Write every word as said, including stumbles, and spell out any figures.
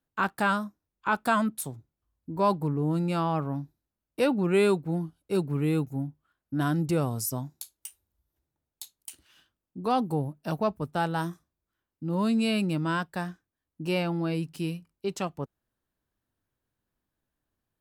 aka akaụntụ Google onye ọrụ, egwuregwu egwuregwu na ndị ọzọ. Google ekwupụtala na onye enyemaka ga-enwe ike ịchọpụta